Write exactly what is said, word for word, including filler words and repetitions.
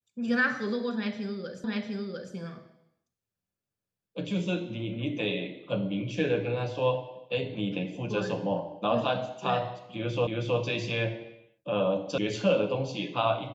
你跟他合作过程还挺恶心，还挺恶心啊。就是你你得很明确的跟他说，哎，你得负责什么，然后他他比如说比如说这些呃决策的东西，他一